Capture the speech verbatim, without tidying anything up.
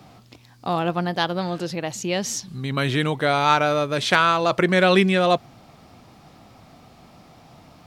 Hola, bona tarda, moltes gràcies. M'imagino que ara de deixar la primera línia de la